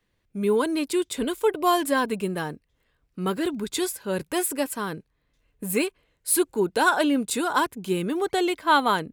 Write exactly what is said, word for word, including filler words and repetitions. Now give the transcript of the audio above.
میون نیٚچُو چھُنہٕ فٹ بال زیادٕ گنٛدان مگر بہٕ چھُس حیرتس گژھان ز سُہ کوٗتاہ علم چھ اتھ گیمِہ متعلق ہاوان۔